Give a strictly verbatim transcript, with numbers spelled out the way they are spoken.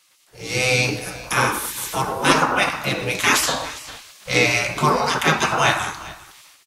eh, a formarme en mi casa eh, con una capa nueva.